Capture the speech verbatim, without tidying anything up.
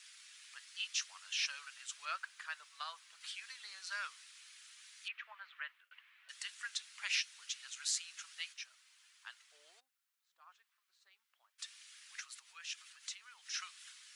but each one has shown in his work a kind of love peculiarly his own. Each one has rendered a different impression which he has received from nature, and all starting from the same point, which was the worship of material truth,